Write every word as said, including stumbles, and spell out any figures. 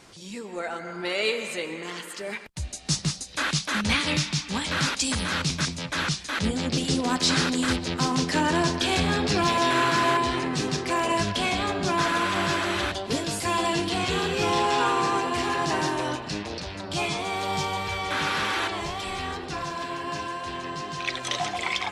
You were amazing, Master. No matter what you do, we'll be watching you on Caught Up Camera. Caught Up Camera. We'll see you on Caught Up Camera.